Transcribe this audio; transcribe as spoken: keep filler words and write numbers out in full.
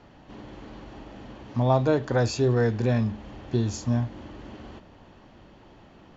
молодая красивая дрянь песня